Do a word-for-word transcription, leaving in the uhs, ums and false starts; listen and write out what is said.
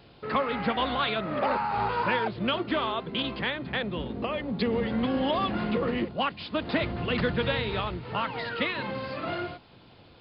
Courage of a lion. There's no job he can't handle. I'm doing laundry. Watch The Tick later today on Fox Kids.